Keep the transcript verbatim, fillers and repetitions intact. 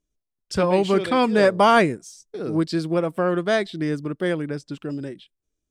to, to overcome sure that, that bias, yeah. which is what affirmative action is, but apparently that's discrimination.